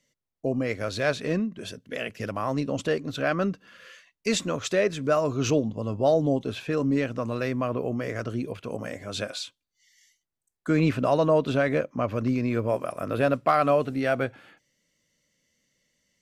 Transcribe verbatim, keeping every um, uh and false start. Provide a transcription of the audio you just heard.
omega zes in, dus het werkt helemaal niet ontstekingsremmend, is nog steeds wel gezond, want een walnoot is veel meer dan alleen maar de omega drie of de omega zes. Kun je niet van alle noten zeggen, maar van die in ieder geval wel. En er zijn een paar noten die hebben